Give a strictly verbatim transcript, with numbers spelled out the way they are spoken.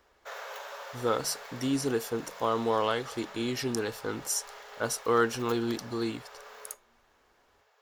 Thus, these elephants are more likely Asian elephants, as originally believed.